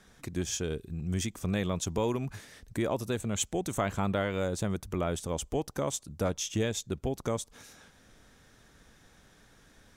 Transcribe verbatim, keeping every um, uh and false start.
Dus uh, muziek van Nederlandse bodem. Dan kun je altijd even naar Spotify gaan. Daar uh, zijn we te beluisteren als podcast. Dutch Jazz, de podcast.